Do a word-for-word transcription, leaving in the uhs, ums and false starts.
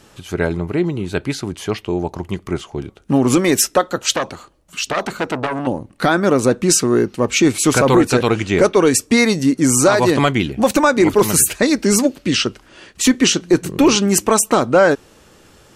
в реальном времени и записывать все, что вокруг них происходит. Ну, разумеется, так, как в Штатах. В Штатах это давно. Камера записывает вообще все события. Который где? Которая спереди и сзади. А, в автомобиле? В автомобиле. В автомобиле. Просто стоит и звук пишет. Все пишет. Это тоже неспроста, да.